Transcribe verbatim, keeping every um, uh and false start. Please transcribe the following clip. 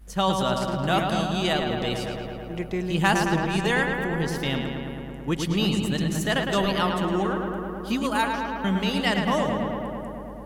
tells us Naki Yia Lebeso. He has to be there for his family, which means that instead of going out to war, he will actually remain at home